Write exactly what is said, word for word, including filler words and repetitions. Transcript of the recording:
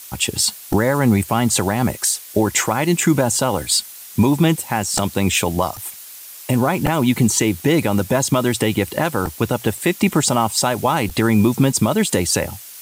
watches, rare and refined ceramics, or tried and true bestsellers, Movement has something she'll love. And right now you can save big on the best Mother's Day gift ever with up to fifty percent off site-wide during Movement's Mother's Day sale.